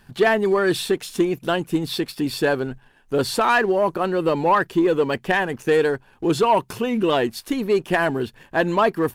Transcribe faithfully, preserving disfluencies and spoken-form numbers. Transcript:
January sixteenth, nineteen sixty-seven, the sidewalk under the marquee of the Mechanic Theater was all Klieg lights, T V cameras, and microphones.